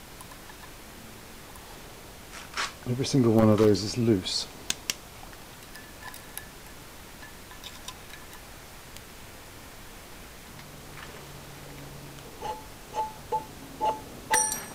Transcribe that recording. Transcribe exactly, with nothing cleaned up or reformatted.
Every single one of those is loose.